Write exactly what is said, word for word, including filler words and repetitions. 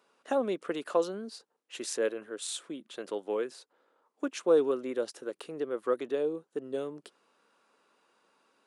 "Tell me, pretty cousins," she said in her sweet, gentle voice, "which way will lead us to the kingdom of Ruggedo, the gnome king?"